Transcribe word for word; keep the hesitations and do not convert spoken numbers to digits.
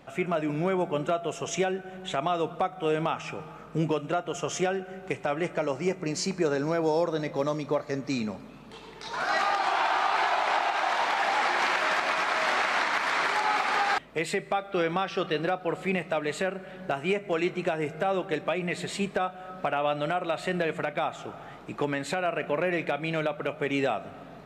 La firma de un nuevo contrato social llamado Pacto de Mayo, un contrato social que establezca los diez principios del nuevo orden económico argentino. Ese Pacto de Mayo tendrá por fin establecer las diez políticas de Estado que el país necesita para abandonar la senda del fracaso y comenzar a recorrer el camino de la prosperidad.